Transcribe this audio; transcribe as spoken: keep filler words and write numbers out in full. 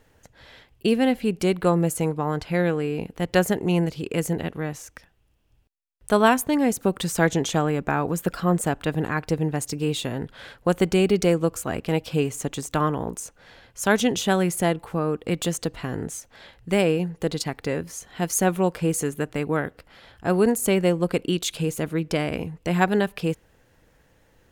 Even if he did go missing voluntarily, that doesn't mean that he isn't at risk. The last thing I spoke to Sergeant Shelley about was the concept of an active investigation, what the day-to-day looks like in a case such as Donald's. Sergeant Shelley said, quote, "It just depends. They, the detectives, have several cases that they work. I wouldn't say they look at each case every day. They have enough cases